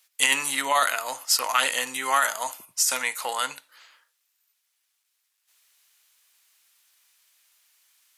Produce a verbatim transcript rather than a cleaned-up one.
in U R L, so in U R L, semicolon,